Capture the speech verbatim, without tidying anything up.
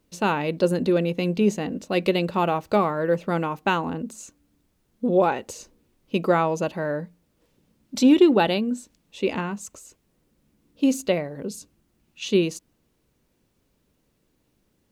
side doesn't do anything decent, like getting caught off guard or thrown off balance. What? He growls at her. Do you do weddings? She asks. He stares. She